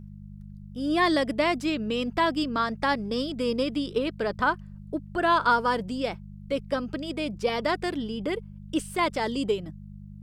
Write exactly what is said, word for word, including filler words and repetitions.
इ'यां लगदा ऐ जे मेह्नता गी मानता नेईं देने दी एह् प्रथा उप्परा आवा 'रदी ऐ ते कंपनी दे जैदातर लीडर इस्सै चाल्ली दे न।